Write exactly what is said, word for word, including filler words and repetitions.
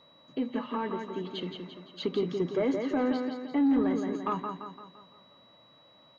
is the hardest teacher. She gives the test first and the lesson after.